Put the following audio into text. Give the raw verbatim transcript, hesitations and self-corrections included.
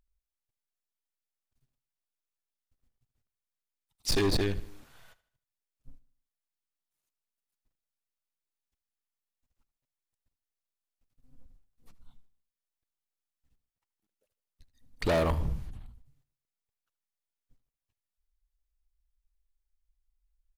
Sí, sí. Claro.